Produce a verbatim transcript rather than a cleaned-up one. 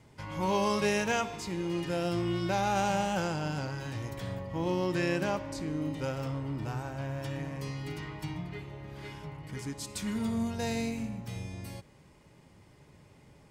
Hold it up to the light. Hold it up to the light. 'Cause it's too late.